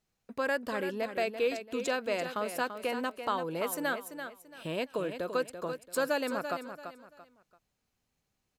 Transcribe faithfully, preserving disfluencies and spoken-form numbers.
परत धाडिल्लें पॅकेज तुज्या वॅरहावसांत केन्ना पावलेंच ना हें कळटकच कच्च जालें म्हाका.